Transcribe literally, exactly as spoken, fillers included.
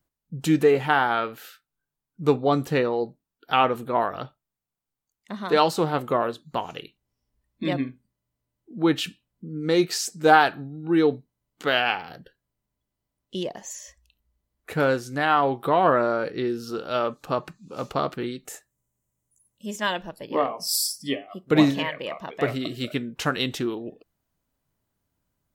do they have the one-tailed out of Gaara. Uh-huh. They also have Gaara's body. Yep. Mm-hmm. Which makes that real bad. Yes. Because now Gaara is a pup, a puppet. He's not a puppet yet. Well, yeah. He but he can be a puppet. But he, he can turn into